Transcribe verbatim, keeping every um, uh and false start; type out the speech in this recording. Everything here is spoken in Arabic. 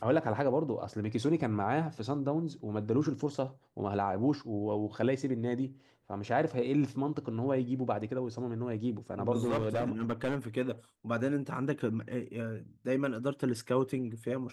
اقول لك على حاجه برضو، اصل ميكيسوني كان معاه في سان داونز وما ادالوش الفرصه وما لعبوش و- وخلاه يسيب النادي. فمش عارف هي ايه اللي في منطق ان هو يجيبه بعد كده ويصمم ان هو يجيبه، فانا برضو بالظبط، ده. يعني انا بتكلم في كده. وبعدين انت عندك م- آه، دايما اداره السكاوتنج فيها